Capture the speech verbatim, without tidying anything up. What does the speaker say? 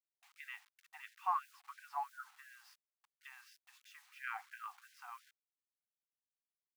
and it and it punts because Augur is is is too jacked up, and so